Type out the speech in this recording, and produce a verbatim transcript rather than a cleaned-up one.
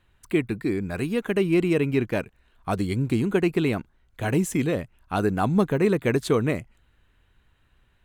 பிஸ்கெட்டுக்கு நறைய கடை ஏறி இறங்கியிருக்கார், அது எங்கேயும் கிடைக்கலையாம். கடைசில அது நம்ம கடையில கிடைச்சோனே